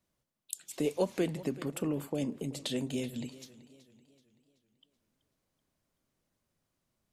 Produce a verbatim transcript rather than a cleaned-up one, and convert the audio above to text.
They opened the bottle of wine and drank heavily.